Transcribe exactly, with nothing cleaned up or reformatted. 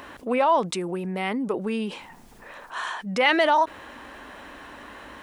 We all do, we men, but we... Damn it all...